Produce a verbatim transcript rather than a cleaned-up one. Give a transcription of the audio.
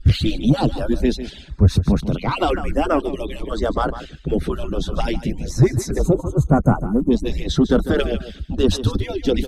genial, y a veces pues postergada, olvidada, o como lo queremos llamar, como fueron los Lightning Seeds, que fueron esta tarde, desde su tercero de estudio, Jody